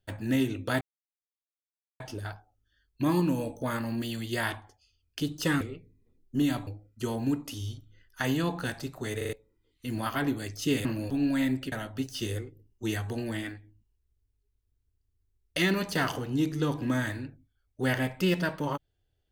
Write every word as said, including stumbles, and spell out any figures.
Neil Butler ma onongo kwano miyo yat ki cang mia jo muti ayoka ti kwede i mwaka alip acel bongwen ki abicel wi abongwen. En ochako nyig lok man wek atita poko